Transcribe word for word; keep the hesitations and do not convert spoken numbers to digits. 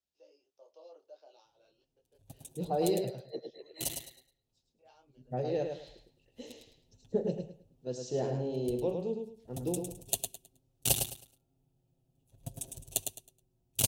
تلاقي تتار دخل على ال... دي حقيقة. يا عم ده حقيقة. بس يعني برضو عندهم